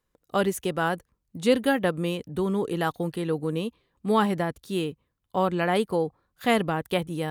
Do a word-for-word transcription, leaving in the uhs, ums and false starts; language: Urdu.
اور اس کے بعد جرگہ ڈب میں دونوں علاقوں کے لوگوں نے معاہدات کئے اور لڑائی کو خیر باد کہہ دیا ۔